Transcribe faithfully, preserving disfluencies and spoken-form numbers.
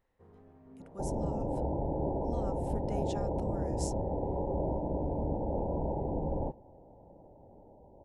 It was love. Love for Deja Thoris.